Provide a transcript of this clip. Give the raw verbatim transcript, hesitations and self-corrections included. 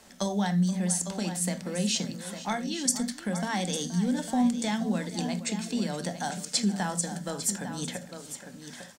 zero point zero one meter split separation are used to provide a uniform downward electric field of two thousand volts per meter.